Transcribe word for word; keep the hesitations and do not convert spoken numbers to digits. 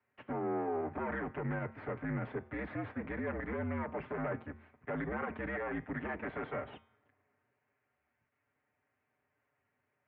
Στο βόρειο τομέα της Αθήνας επίσης, την κυρία Μιλένα Αποστολάκη. Καλημέρα κυρία Υπουργέ και σε εσάς.